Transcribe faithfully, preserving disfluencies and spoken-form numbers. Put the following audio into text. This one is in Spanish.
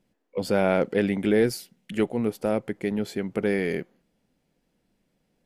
O sea, el inglés, yo cuando estaba pequeño siempre